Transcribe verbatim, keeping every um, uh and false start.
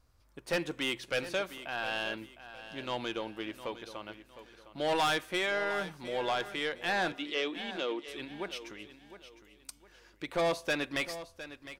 It tend to be expensive, and you normally don't really focus on it. More life here, more life here, and the AoE nodes in Witch Tree. Because then it makes